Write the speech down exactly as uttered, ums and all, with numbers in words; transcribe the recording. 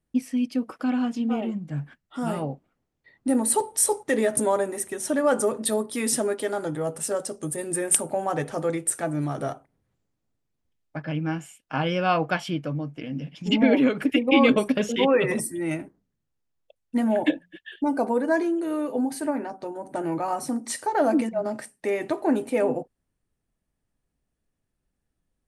垂直から始めはい。るんだ。はい。わお。でも、そ、反ってるやつもあるんですけど、それはぞ上級者向けなので、私はちょっと全然そこまでたどり着かずまだ。わかります。あれはおかしいと思ってるんで、重もう、力的にすごい、すおかしいごいでと思って。すね。でも、なんかボルダリング面白いなと思ったのが、その力だけじゃうんなくて、どこに手うんを